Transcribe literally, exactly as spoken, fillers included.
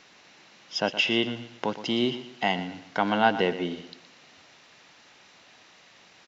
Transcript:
Sachin, Potti and Kamaladevi.